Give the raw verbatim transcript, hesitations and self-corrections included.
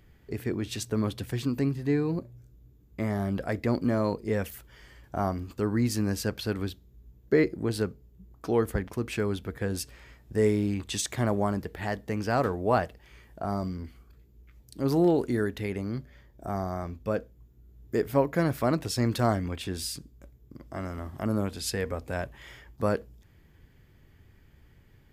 if it was just the most efficient thing to do. And I don't know if um, the reason this episode was ba- was a glorified clip show is because they just kind of wanted to pad things out or what. Um, it was a little irritating, um, but it felt kind of fun at the same time, which is, I don't know. I don't know what to say about that. But